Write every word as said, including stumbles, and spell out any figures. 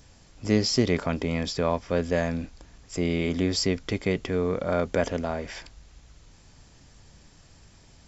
this city continues to offer them the elusive ticket to A better life